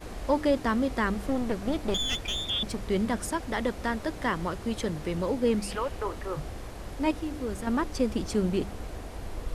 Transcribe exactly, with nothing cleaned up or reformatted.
ô ca tám mươi tám Full được biết đến trực tuyến đặc sắc đã đập tan tất cả mọi quy chuẩn về mẫu game slot đổi thưởng ngay khi vừa ra mắt trên thị trường điện